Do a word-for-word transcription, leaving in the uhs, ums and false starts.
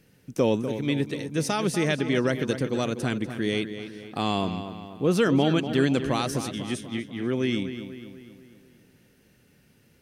Though, I mean, it, this obviously had to be a record that took a lot of time to create. Um, was there a moment during the process that you just you, you really